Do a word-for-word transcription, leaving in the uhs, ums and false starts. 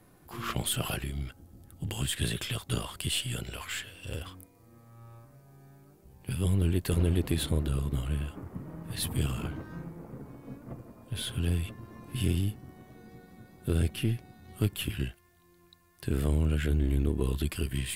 couchant se rallument aux brusques éclairs d'or qui sillonnent leur chair. Le vent de l'éternel été s'endort dans l'air et spirale. Le soleil vieillit, vaincu, recule devant la jeune lune au bord du crépuscule.